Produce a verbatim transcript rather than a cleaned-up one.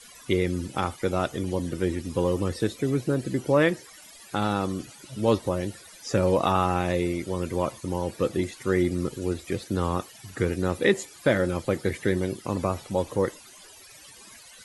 game after that in one division below my sister was meant to be playing. Um, was playing. So I wanted to watch them all, but the stream was just not good enough. It's fair enough, like they're streaming on a basketball court.